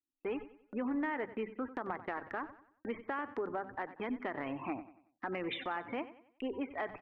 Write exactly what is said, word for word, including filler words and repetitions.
से यूहन्ना रचित सुसमाचार का विस्तार पूर्वक अध्ययन कर रहे हैं। हमें विश्वास है कि इस अध्ययन